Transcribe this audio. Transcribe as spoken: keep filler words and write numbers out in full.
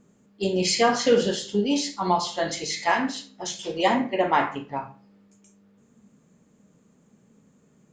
Inicià els seus estudis amb els franciscans, estudiant gramàtica.